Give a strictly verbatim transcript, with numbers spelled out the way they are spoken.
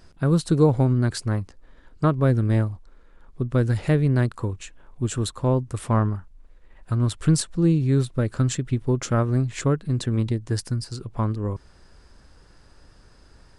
I was to go home next night, not by the mail, but by the heavy night coach, which was called the Farmer, and was principally used by country people traveling short intermediate distances upon the road.